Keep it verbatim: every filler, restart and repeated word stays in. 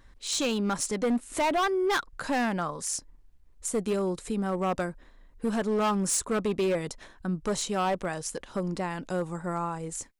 "She must have been fed on nut kernels," said the old female robber, who had a long scrubby beard and bushy eyebrows that hung down over her eyes.